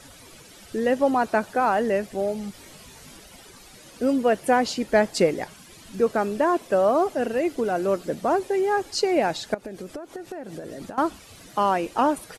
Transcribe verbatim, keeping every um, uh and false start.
le vom ataca, le vom învăța și pe acelea. Deocamdată, regula lor de bază e aceeași ca pentru toate verbele, da? I ask